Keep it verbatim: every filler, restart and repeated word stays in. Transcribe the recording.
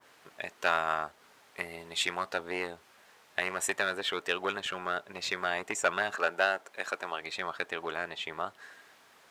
את הנשימות אוויר. האם עשיתם איזשהו תרגול נשימה? נשימה? הייתי שמח לדעת איך אתם מרגישים אחרי תרגולי הנשימה.